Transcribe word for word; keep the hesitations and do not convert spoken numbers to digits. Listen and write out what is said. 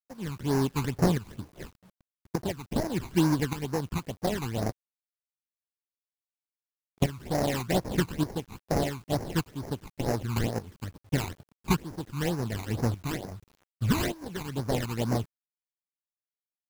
employee for the tennis teacher. Because the tennis fees are going to then take a part of that. And so that's sixty-six thousand dollars, that's sixty-six thousand dollars for start. sixty-six million dollars is big. Then you're going to develop a